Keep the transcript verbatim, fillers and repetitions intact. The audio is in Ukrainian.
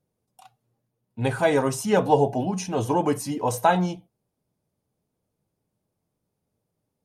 Нехай Росія благополучно зробить свій останній